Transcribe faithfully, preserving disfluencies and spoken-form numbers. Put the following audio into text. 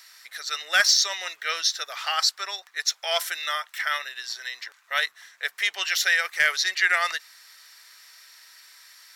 Because unless someone goes to the hospital, it's often not counted as an injury, right? If people just say, okay, I was injured on the